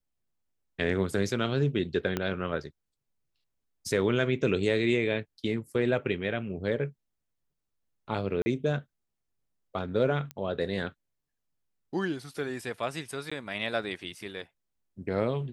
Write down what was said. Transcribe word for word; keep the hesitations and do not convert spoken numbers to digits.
Eh, como usted me hizo una fácil, pues yo también le voy a dar una fácil. Según la mitología griega, ¿quién fue la primera mujer? ¿Afrodita, Pandora o Atenea? Uy, eso usted le dice fácil, socio. Imagine las difíciles. Yo